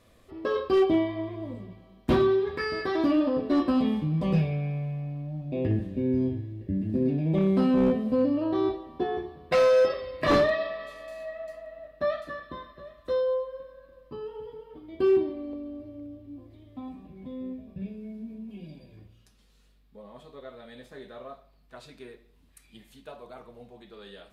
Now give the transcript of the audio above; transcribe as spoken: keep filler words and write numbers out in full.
Bueno, vamos a tocar también esta guitarra, casi que incita a tocar como un poquito de jazz.